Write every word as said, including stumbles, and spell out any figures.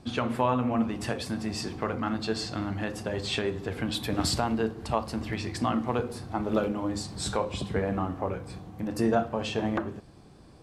John Foyle, I'm one of the Texture and Adhesives product managers, and I'm here today to show you the difference between our standard Tartan three sixty-nine product and the low noise Scotch three oh nine product. I'm going to do that by showing it with